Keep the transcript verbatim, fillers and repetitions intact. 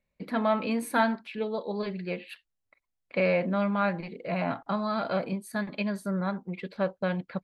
E, tamam, insan kilolu olabilir. E, normaldir. E, ama e, insan en azından vücut hatlarını